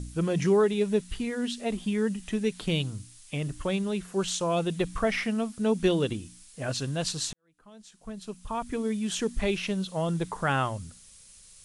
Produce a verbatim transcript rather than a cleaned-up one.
The majority of the peers adhered to the king, and plainly foresaw the depression of nobility as a necessary consequence of popular usurpations on the crown.